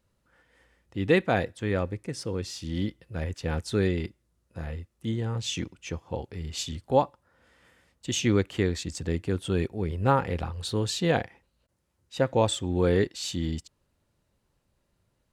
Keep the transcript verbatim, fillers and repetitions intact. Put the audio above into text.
伫礼拜最后要结束的时，来诚做来点首祝福的诗歌。这首的曲是一个叫做维纳的人所写的，写歌词的是